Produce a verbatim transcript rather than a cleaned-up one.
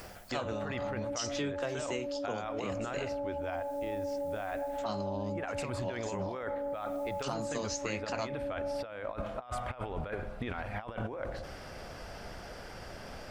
あの地中海性気候ってやつで、あの結構その乾燥してから